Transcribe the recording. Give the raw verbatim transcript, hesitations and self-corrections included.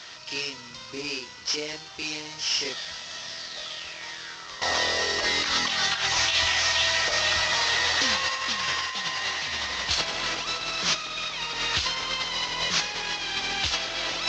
King B Championship.